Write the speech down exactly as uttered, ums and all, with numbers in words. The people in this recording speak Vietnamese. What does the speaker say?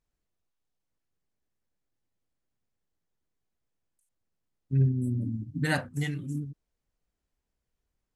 Ừm, Nên là nên